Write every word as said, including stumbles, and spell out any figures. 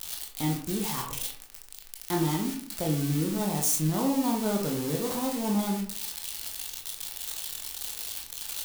and be happy. And then they knew her as no longer the little old woman,